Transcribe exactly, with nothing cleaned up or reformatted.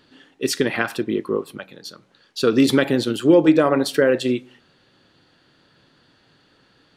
it's going to have to be a growth mechanism. So these mechanisms will be dominant strategy.